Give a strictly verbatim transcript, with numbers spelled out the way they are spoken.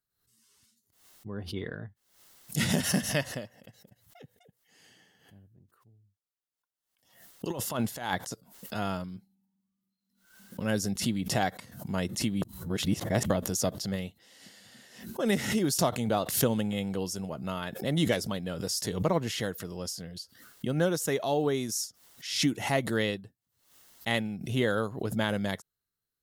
we're here. That'd have been cool. Little fun fact. Um, when I was in T V Tech, my T V guy brought this up to me when he was talking about filming angles and whatnot. And you guys might know this too, but I'll just share it for the listeners. You'll notice they always shoot Hagrid, and here with Madam X,